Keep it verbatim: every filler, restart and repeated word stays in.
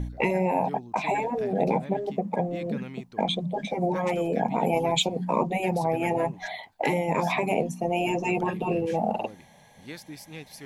آه، أحيانا الأفلام بتكون عشان تنشر وعي، يعني عشان قضية معينة، آه، أو حاجة إنسانية زي برضو